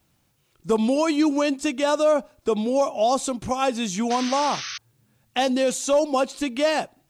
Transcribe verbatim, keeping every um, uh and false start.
The more you win together, the more awesome prizes you unlock. And there's so much to get.